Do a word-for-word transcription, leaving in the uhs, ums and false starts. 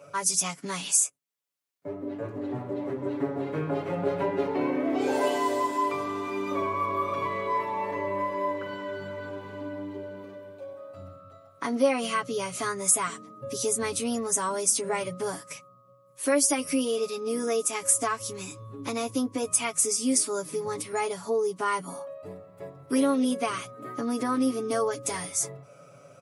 Attack mice. I'm very happy I found this app, because my dream was always to write a book. First I created a new LaTeX document, and I think BibTeX is useful if we want to write a Holy Bible. We don't need that, and we don't even know what does.